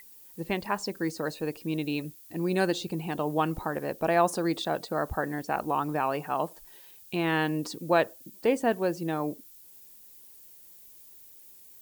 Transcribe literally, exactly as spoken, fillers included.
is a fantastic resource for the community. And we know that she can handle one part of it. But I also reached out to our partners at Long Valley Health. And what they said was, you know,